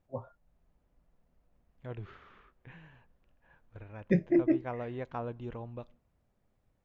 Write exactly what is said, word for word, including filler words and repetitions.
Wah, Aduh, berat itu. Tapi kalau iya kalau dirombak